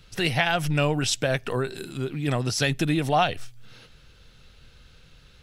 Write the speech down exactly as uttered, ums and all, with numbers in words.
They have no respect or, you know, the sanctity of life.